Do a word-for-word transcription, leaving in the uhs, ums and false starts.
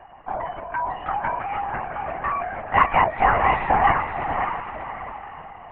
La canción es una